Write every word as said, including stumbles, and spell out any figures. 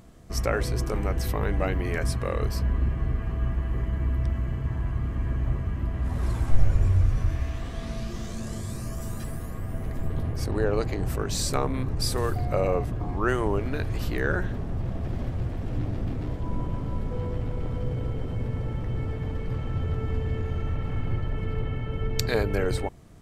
Star system, that's fine by me, I suppose. So we are looking for some sort of rune here. And there's one.